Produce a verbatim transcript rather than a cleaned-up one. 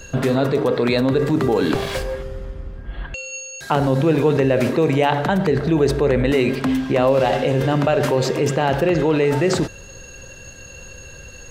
Campeonato Ecuatoriano de Fútbol. Anotó el gol de la victoria ante el Club Sport Emelec y ahora Hernán Barcos está a tres goles de su